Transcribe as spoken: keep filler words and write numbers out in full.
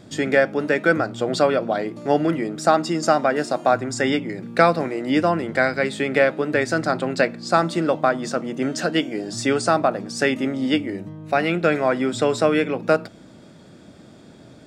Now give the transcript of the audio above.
算嘅本地居民總收入為澳門元三千三百一十八點四億元，較同年以當年價計算嘅本地生產總值三千六百二十二點七億元少三百零四點二億元，反映對外要素收益錄得